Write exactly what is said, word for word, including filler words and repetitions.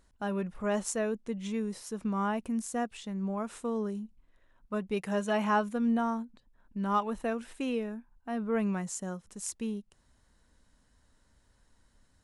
I would press out the juice of my conception more fully, but because I have them not, not without fear, I bring myself to speak.